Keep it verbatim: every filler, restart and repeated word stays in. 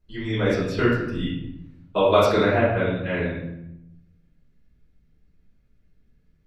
you minimize uncertainty of what's going to happen, and